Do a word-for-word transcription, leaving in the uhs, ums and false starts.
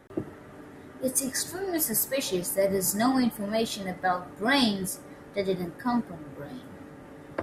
It's extremely suspicious that there is no information about brains that didn't come from a brain.